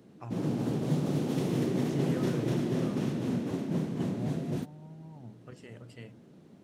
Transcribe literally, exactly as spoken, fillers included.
อ๋อทีเดียวเลยทีเดียวอ๋อโอเคโอเค